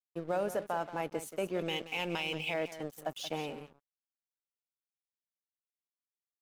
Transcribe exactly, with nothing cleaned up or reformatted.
He rose above my disfigurement and my inheritance of shame.